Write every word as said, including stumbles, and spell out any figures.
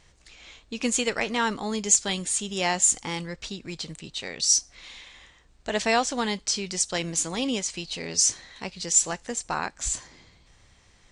You can see that right now I'm only displaying C D S and repeat region features. But if I also wanted to display miscellaneous features, I could just select this box